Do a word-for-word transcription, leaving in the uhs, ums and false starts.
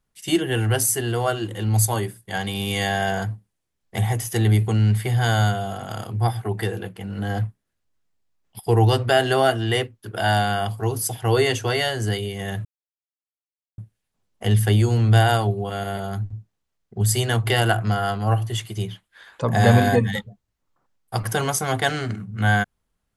كتير غير بس اللي هو المصايف يعني، آه، الحتة اللي بيكون فيها بحر وكده، لكن آه، خروجات بقى اللي هو اللي هي بتبقى خروجات صحراوية شوية زي آه، الفيوم بقى و... وسينا وكده، لا ما ما روحتش كتير. طب جميل آه، جدا. اكتر مثلا مكان